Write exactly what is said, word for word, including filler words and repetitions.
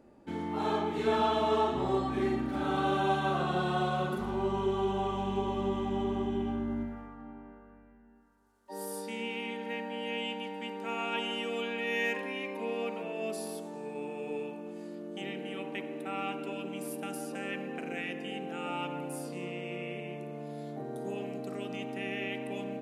Abbiamo peccato. Sì, le mie iniquità io le riconosco. Il mio peccato mi sta sempre dinanzi. Contro di te,